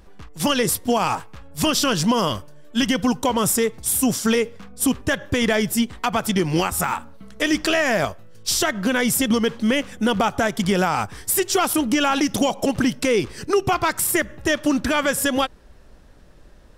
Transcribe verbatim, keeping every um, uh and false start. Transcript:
vent l'espoir, vent changement, li pour commencer souffler sous tête pays d'Haïti à partir de mois ça. Et li clair, chaque grand haïtien doit mettre main dans la bataille qui est là. Situation qui est là, li trop compliquée. Nous pas accepter pour nous traverser mois